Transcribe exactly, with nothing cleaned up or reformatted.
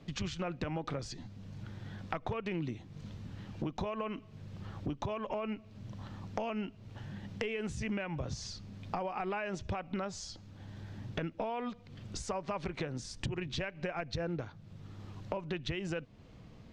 institutional democracy. Accordingly, we call on we call on on A N C members, our alliance partners, and all South Africans to reject the agenda of the J Z